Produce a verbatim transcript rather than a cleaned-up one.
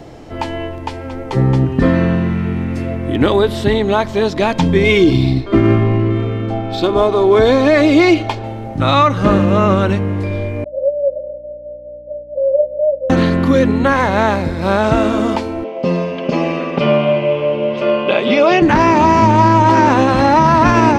You know, it seems like there's got to be some other way. Lord, honey, quit now. Now you and I